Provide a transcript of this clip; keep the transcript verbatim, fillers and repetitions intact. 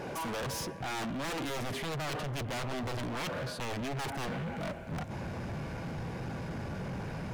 this. Um, one is it's really hard to debug when it doesn't work, so you have to uh,